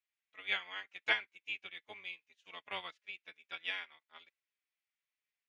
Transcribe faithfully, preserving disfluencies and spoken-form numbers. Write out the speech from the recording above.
Troviamo anche tanti titoli e commenti sulla prova scritta di italiano alle